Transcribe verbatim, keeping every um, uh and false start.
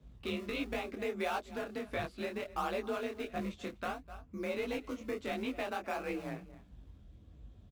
ਕੇਂਦਰੀ ਬੈਂਕ ਦੇ ਵਿਆਜ ਦਰ ਦੇ ਫੈਸਲੇ ਦੇ ਆਲੇ ਦੁਆਲੇ ਦੀ ਅਨਿਸ਼ਚਿਤਤਾ ਮੇਰੇ ਲਈ ਕੁਝ ਬੇਚੈਨੀ ਪੈਦਾ ਕਰ ਰਹੀ ਹੈ।